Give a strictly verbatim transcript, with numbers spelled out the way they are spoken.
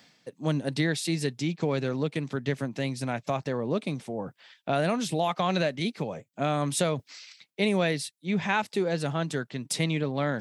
when a deer sees a decoy, they're looking for different things than I thought they were looking for. Uh, they don't just lock onto that decoy. Um, so anyways, you have to, as a hunter, continue to learn.